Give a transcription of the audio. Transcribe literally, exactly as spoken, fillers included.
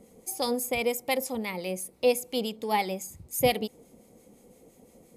Son seres personales, espirituales, servicios.